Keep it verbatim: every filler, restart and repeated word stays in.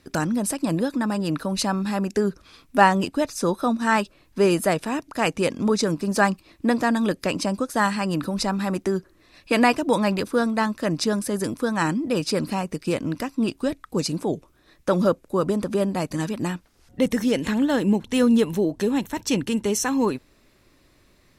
toán ngân sách nhà nước năm hai nghìn không trăm hai mươi tư và nghị quyết số không hai về giải pháp cải thiện môi trường kinh doanh, nâng cao năng lực cạnh tranh quốc gia hai nghìn không trăm hai mươi tư. Hiện nay các bộ ngành địa phương đang khẩn trương xây dựng phương án để triển khai thực hiện các nghị quyết của chính phủ. Tổng hợp của biên tập viên Đài Tiếng nói Việt Nam. Để thực hiện thắng lợi mục tiêu nhiệm vụ kế hoạch phát triển kinh tế xã hội